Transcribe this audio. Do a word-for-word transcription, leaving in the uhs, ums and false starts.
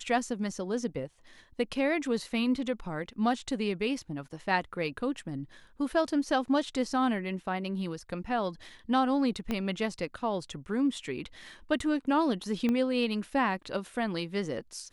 distress of Miss Elizabeth, the carriage was fain to depart, much to the abasement of the fat grey coachman, who felt himself much dishonoured in finding he was compelled not only to pay majestic calls to Broome Street, but to acknowledge the humiliating fact of friendly visits.